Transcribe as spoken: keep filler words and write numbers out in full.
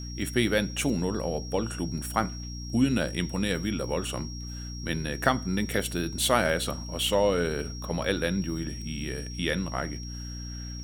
F B vandt to nul over Boldklubben Frem, uden at imponere vildt og voldsomt. Men øh, kampen den kastede en sejr af sig, og så øh, kommer alt andet jo i, i, i anden række.